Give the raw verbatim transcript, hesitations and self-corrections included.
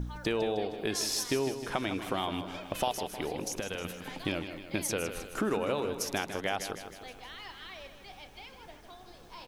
still is still coming from a fossil fuel instead of, you know, instead of crude oil, it's natural gas or